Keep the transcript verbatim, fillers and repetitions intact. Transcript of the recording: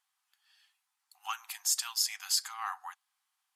One can still see the scar where